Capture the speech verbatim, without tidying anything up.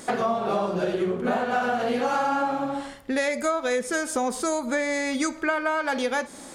Les gorées se sont sauvées, youpla la la lirette.